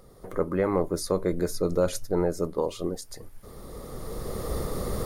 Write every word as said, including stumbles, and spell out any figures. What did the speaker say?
Проблема высокой государственной задолженности.